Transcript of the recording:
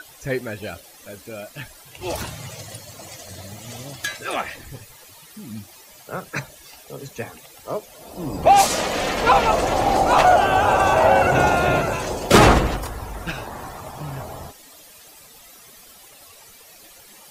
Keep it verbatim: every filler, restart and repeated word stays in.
Tape measure. Let's do it. hmm. Oh, oh, it's jammed. Oh. Hmm. Oh!